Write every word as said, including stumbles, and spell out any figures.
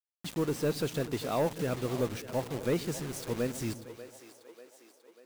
wurde es selbstverständlich auch, wir haben darüber gesprochen, welches Instrument Sie